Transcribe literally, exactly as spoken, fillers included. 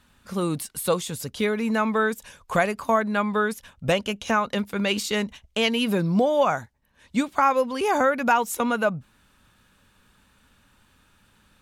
Includes social security numbers, credit card numbers, bank account information, and even more. You probably heard about some of the